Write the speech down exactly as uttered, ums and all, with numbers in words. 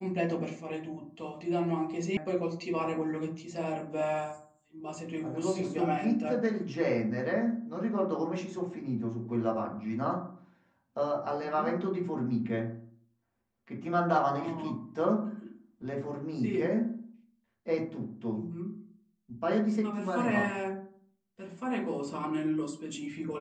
completo per fare tutto. Ti danno anche se puoi coltivare quello che ti serve in base ai tuoi Avevo gusti, visto un kit ovviamente. del genere, non ricordo come ci sono finito su quella pagina, eh, Mhm. allevamento di formiche, che ti mandavano il Oh. kit, le Sì. formiche e tutto. Mhm. Un paio di Ma per settimane fa. fare, per fare cosa nello specifico?